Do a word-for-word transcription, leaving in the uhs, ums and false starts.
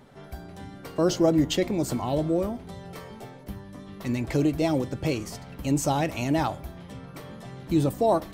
First, rub your chicken with some olive oil, and then coat it down with the paste, inside and out. Use a fork